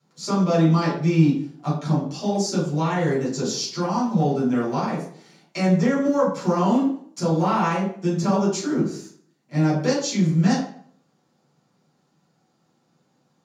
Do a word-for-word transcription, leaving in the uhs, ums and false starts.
Somebody might be a compulsive liar, and it's a stronghold in their life. And they're more prone to lie than tell the truth. And I bet you've met